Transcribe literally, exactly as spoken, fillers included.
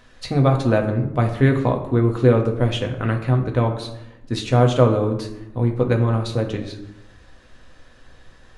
Ting about eleven, by three o'clock we were clear of the pressure and I camped the dogs, discharged our loads and we put them on our sledges.